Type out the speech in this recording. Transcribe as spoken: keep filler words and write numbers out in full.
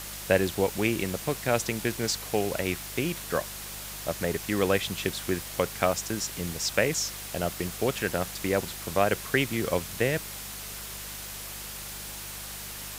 That is what we in the podcasting business call a feed drop. I've made a few relationships with podcasters in the space, and I've been fortunate enough to be able to provide a preview of their